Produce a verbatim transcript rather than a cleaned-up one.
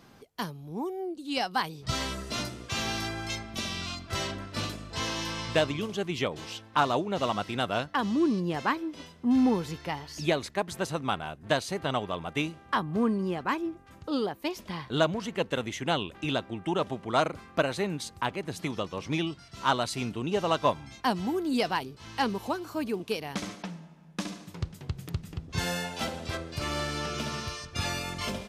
Amunt i avall. De dilluns a dijous, a la una de la matinada... Amunt i avall, músiques. I els caps de setmana, de set a nou del matí... Amunt i avall, la festa. La música tradicional i la cultura popular presents aquest estiu del dos mil a la sintonia de la Com. Amunt i avall, amb Juanjo Junquera.